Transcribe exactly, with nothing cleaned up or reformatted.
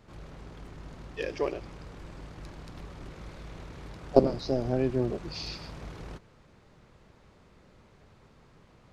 Yeah, join it. Hello, Sam. How are you doing?